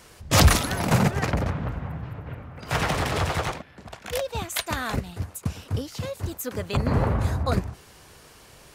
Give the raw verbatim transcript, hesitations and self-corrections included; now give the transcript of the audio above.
Wie wär's damit? Ich helfe dir zu gewinnen und